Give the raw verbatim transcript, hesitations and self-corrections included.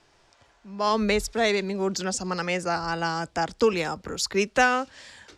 Bon vespre i benvinguts una setmana més a la tertúlia proscrita.